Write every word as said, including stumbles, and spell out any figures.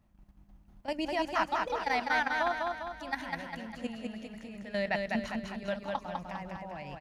เอ้ยวิทยาศาสตร์ก็ไม่มีอะไรมากนะก็กินอาหารกินคลีนกินคลีนไปเลยแบบกินผักเยอะแล้วก็ออกกำลังกายบ่อย